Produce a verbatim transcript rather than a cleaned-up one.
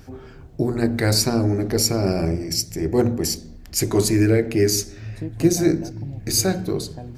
Una casa, una casa, este, bueno, pues se considera que es, sí, que pues es, la, eh, la como que exacto, es algo